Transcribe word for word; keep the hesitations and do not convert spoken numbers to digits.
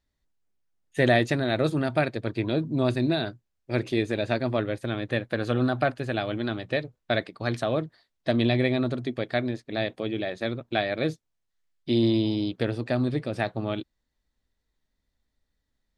Se la echan al arroz una parte, porque no, no hacen nada, porque se la sacan para volvérsela a meter, pero solo una parte se la vuelven a meter para que coja el sabor. También le agregan otro tipo de carnes, que es la de pollo y la de cerdo, la de res, y pero eso queda muy rico, o sea, como